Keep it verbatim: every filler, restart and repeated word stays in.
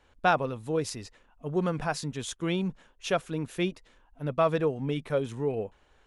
babble of voices, a woman passenger's scream, shuffling feet, and above it all Miko's roar.